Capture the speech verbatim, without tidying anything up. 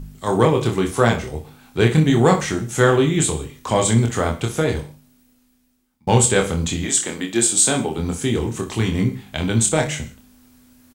are relatively fragile, they can be ruptured fairly easily, causing the trap to fail. Most F and Ts can be disassembled in the field for cleaning and inspection.